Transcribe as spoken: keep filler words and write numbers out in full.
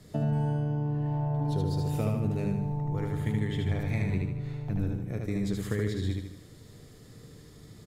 So it's the thumb and then whatever fingers you have handy, and then at the ends of phrases you